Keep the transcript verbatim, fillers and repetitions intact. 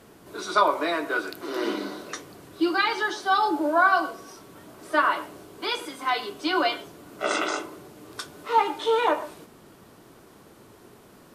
This is how a man does it. You guys are so gross. Besides, this is how you do it. Hey, kids.